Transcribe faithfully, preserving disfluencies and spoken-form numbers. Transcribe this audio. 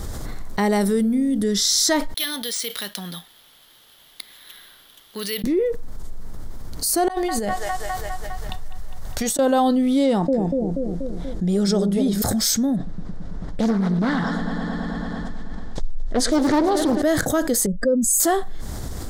à la venue de chacun de ses prétendants. Au début, ça l'amusait. Puis ça l'a ennuyé un peu. Mais aujourd'hui, franchement, elle en a marre. Est-ce que vraiment son père croit que c'est comme ça